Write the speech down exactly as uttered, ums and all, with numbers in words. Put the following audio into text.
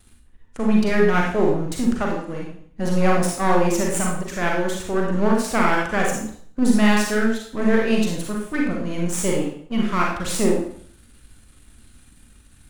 For we dared not hold them too publicly, as we almost always had some of the travelers toward the North Star present, whose masters or their agents were frequently in the city in hot pursuit.